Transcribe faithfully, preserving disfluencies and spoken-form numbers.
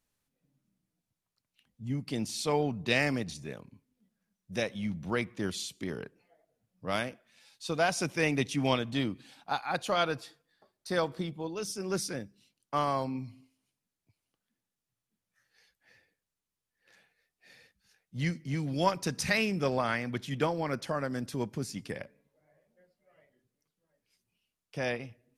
you can so damage them that you break their spirit, right? So that's the thing that you want to do. I, I try to t- tell people, listen, listen, um, you you want to tame the lion, but you don't want to turn him into a pussycat. Okay?